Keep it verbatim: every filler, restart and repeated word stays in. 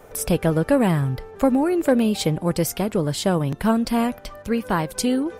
Let's take a look around. For more information or to schedule a showing, contact three five two,